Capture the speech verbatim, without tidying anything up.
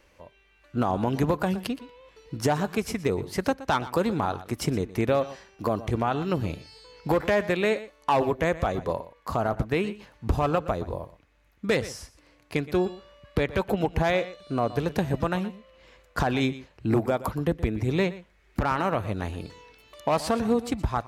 ନ ମଙ୍ଗିବ କାହିଁକି? ଯାହା କିଛି ଦେଉ ସେ ତ ତାଙ୍କରି ମାଲ, କିଛି ନୀତିର ଗଣ୍ଠି ମାଲ ନୁହେଁ। ଗୋଟାଏ ଦେଲେ ଆଉ ଗୋଟାଏ ପାଇବ, ଖରାପ ଦେଇ ଭଲ ପାଇବ। ବେଶ, କିନ୍ତୁ ପେଟକୁ ମୁଠାଏ ନଦେଲେ ତ ହେବ ନାହିଁ। ଖାଲି ଲୁଗା ଖଣ୍ଡେ ପିନ୍ଧିଲେ ପ୍ରାଣ ରହେ ନାହିଁ। ଅସଲ ହେଉଛି ଭାତ